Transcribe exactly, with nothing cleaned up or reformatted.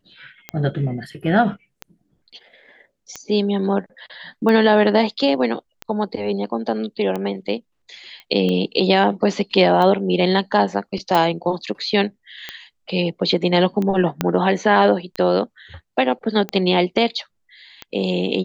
cuando tu mamá se quedaba. Sí, mi amor. Bueno, la verdad es que, bueno, como te venía contando anteriormente, eh, ella pues se quedaba a dormir en la casa que estaba en construcción, que pues ya tenía los, como los muros alzados y todo, pero pues no tenía el techo. Eh,